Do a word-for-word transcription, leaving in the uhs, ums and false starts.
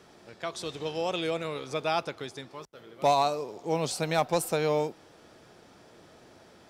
Kako su odgovorili ono zadatak koji ste im postavili? Pa ono što sam ja postavio,